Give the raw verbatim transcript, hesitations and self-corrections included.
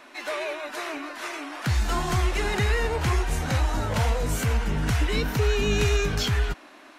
Doğum günün kutlu olsun Refik.